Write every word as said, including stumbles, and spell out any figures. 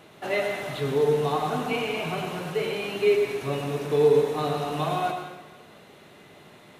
जो मांगे हम देंगे, हमको आमान